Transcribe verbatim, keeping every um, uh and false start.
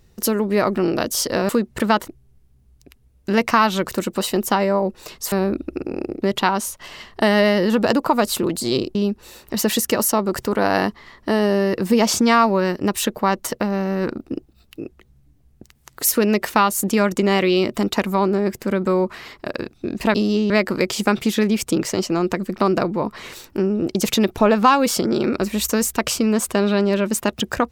co lubię oglądać. Twój prywatny lekarzy, którzy poświęcają swój czas, żeby edukować ludzi. I te wszystkie osoby, które wyjaśniały na przykład słynny kwas The Ordinary, ten czerwony, który był i jak jakiś vampirzy lifting, w sensie no on tak wyglądał, bo i dziewczyny polewały się nim. A przecież to jest tak silne stężenie, że wystarczy krop